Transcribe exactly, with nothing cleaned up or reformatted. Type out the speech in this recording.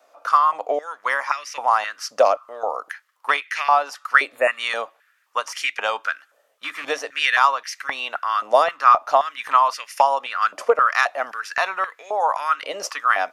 dot com or warehouse alliance dot org. Great cause, great venue. Let's keep it open. You can visit me at alex green online dot com. You can also follow me on Twitter at Embers Editor or on Instagram